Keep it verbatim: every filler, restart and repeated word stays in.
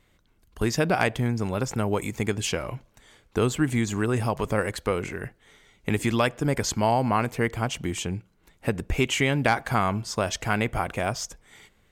Please head to iTunes and let us know what you think of the show. Those reviews really help with our exposure. And if you'd like to make a small monetary contribution, head to patreon.com slash Kanye Podcast.